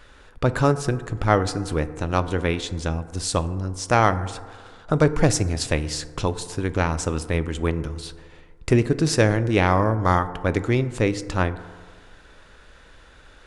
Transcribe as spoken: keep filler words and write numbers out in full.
by constant comparisons with and observations of the sun and stars, and by pressing his face close to the glass of his neighbour's windows, till he could discern the hour marked by the green-faced time